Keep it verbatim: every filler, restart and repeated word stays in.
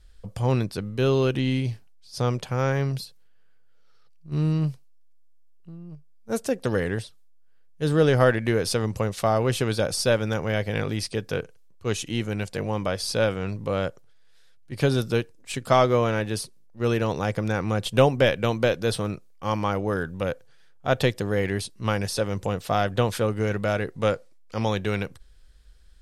opponent's ability sometimes. Mm, mm, let's take the Raiders. It's really hard to do at seven point five. I wish it was at seven. That way I can at least get the push even if they won by seven. But because of the Chicago and I just really don't like them that much, don't bet. Don't bet this one on my word. But I'll take the Raiders minus seven point five. Don't feel good about it, but I'm only doing it